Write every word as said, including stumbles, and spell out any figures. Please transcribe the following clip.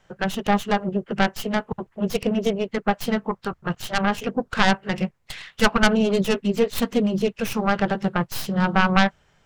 কারণ সেটা আসলে আমি দিতে পারছি না, নিজেকে নিজে দিতে পারছি না, করতে পারছি না। আমার আসলে খুব খারাপ লাগে যখন আমি নিজের জ- নিজের সাথে নিজে একটু সময় কাটাতে পারছি না, বা আমার